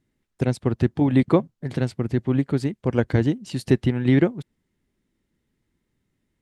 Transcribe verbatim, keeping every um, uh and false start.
Transporte público, el transporte público, sí, por la calle. Si usted tiene un libro,